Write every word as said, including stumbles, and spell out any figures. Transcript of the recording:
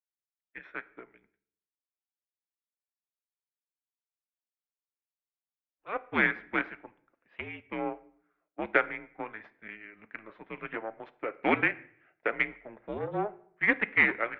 Exactamente. Ah, pues puede ser con tu cafecito, o también con este, lo que nosotros lo llamamos platole, también con jugo. Fíjate que a